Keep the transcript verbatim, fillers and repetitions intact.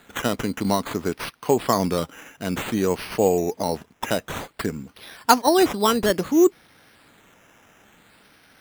chatting to Marksovitz, co-founder and C F O of TextTim. I've always wondered who